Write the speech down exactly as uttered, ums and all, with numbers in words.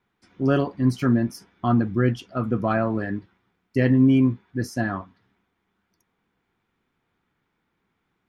little instruments on the bridge of the violin, deadening the sound.